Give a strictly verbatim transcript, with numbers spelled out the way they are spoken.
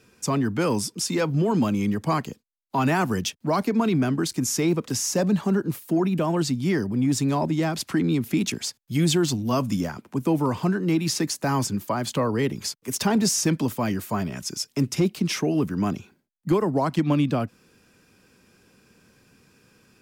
It's on your bills, so you have more money in your pocket. On average, Rocket Money members can save up to seven hundred forty dollars a year when using all the app's premium features. Users love the app with over one hundred eighty-six thousand five-star ratings. It's time to simplify your finances and take control of your money. Go to rocket money dot com.